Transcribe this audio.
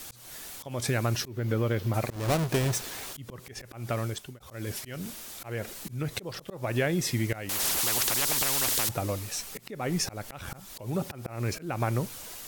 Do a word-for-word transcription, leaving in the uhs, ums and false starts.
cómo se llaman sus vendedores más relevantes y por qué ese pantalón es tu mejor elección. A ver, no es que vosotros vayáis y digáis, me gustaría comprar unos pantalones. Es que vais a la caja con unos pantalones en la mano